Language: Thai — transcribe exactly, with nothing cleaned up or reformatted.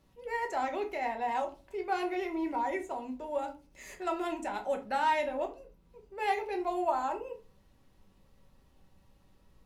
แม่จ๋าก็แก่แล้วที่บ้านก็ยังมีหมาอีกสองตัวลำพังจ๋าอดได้แต่ว่าแม่ก็เป็นเบาหวาน